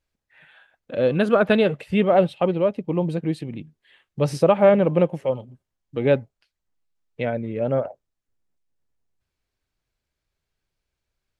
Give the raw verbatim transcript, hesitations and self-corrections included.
آه، الناس بقى تانية كتير بقى صحابي دلوقتي كلهم بيذاكروا يو سي بي لي. بس الصراحه يعني ربنا يكون في عونهم بجد. يعني انا